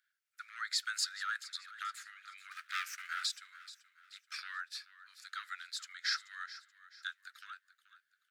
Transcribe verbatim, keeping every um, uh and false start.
the more expensive the items on the platform, the more the platform has to be part of the governance to make sure that the client